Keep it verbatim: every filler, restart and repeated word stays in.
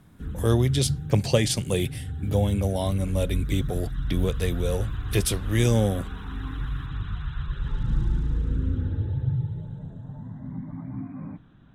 Or are we just complacently going along and letting people do what they will? It's a real...